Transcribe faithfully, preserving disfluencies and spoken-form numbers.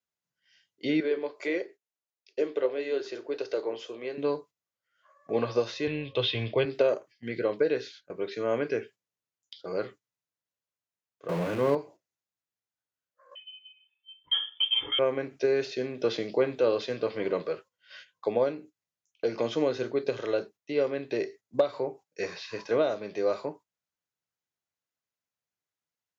Y vemos que en promedio el circuito está consumiendo unos doscientos cincuenta microamperes aproximadamente. A ver, probamos de nuevo. Aproximadamente ciento cincuenta a doscientos microamperes. Como ven, el consumo del circuito es relativamente bajo, es extremadamente bajo.